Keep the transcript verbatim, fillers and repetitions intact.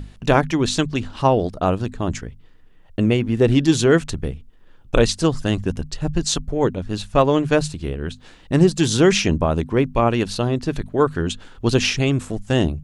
The doctor was simply howled out of the country, and maybe that he deserved to be. But I still think that the tepid support of his fellow investigators and his desertion by the great body of scientific workers was a shameful thing